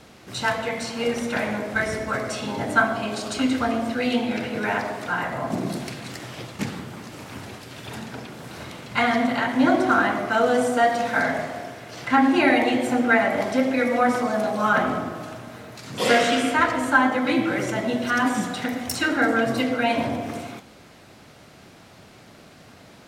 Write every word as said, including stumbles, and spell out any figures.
Chapter two, starting with verse fourteen. It's on page two twenty-three in your Pew Rabbit Bible. And at mealtime, Boaz said to her, "Come here and eat some bread and dip your morsel in the wine." So she sat beside the reapers, and he passed to her roasted grain.